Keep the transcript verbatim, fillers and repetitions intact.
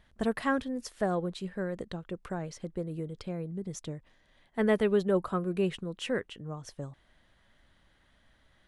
that her countenance fell when she heard that Doctor Price had been a Unitarian minister, and that there was no Congregational church in Rossville.